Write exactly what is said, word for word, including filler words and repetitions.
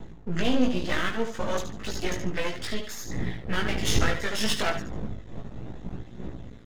Wenige Jahre vor Ausbruch des Ersten Weltkriegs nahm er die schweizerische Staatsbürgerschaft an.